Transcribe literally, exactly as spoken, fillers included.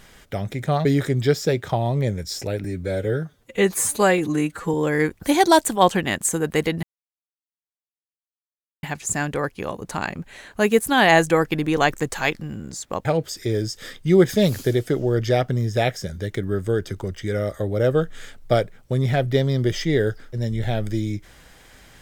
Donkey Kong, but you can just say Kong and it's slightly better. It's slightly cooler. They had lots of alternates so that they didn't have to sound dorky all the time. Like, it's not as dorky to be like the Titans. Well, what helps is you would think that if it were a Japanese accent, they could revert to Gojira or whatever. But when you have Demian Bashir and then you have the